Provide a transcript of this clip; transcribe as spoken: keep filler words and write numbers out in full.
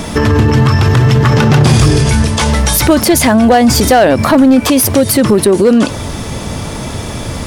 스포츠 장관 시절 커뮤니티 스포츠 보조금